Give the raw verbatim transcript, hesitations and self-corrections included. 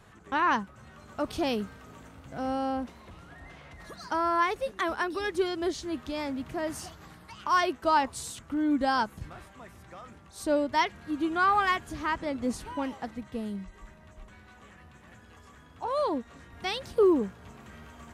Ah, okay. Uh, uh, I think I, I'm gonna do the mission again because I got screwed up. So that you do not want that to happen at this point of the game. Oh, thank you.